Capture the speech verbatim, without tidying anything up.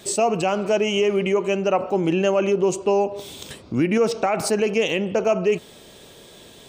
सब जानकारी ये वीडियो के अंदर आपको मिलने वाली है दोस्तों। वीडियो स्टार्ट से लेके एंड तक आप देख